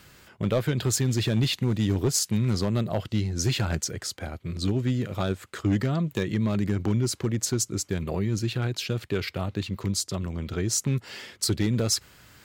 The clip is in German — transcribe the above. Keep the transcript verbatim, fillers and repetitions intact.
Und dafür interessieren sich ja nicht nur die Juristen, sondern auch die Sicherheitsexperten. So wie Ralf Krüger, der ehemalige Bundespolizist, ist der neue Sicherheitschef der Staatlichen Kunstsammlung in Dresden, zu denen das